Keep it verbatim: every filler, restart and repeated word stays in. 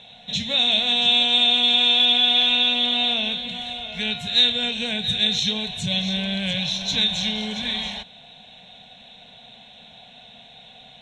قطعه به قطعه شد تنش چجوری